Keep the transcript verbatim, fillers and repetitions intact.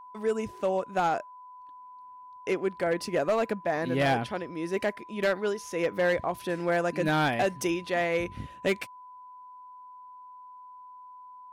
really thought that it would go together, like a band and yeah. electronic music. I, you don't really see it very often where like a, no. a D J like